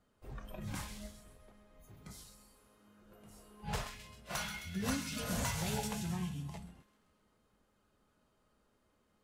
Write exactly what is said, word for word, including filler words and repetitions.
Blue team slain the dragon.